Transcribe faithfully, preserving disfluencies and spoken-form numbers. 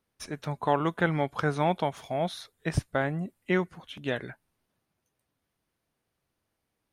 L'espèce est encore localement présente en France, Espagne et au Portugal.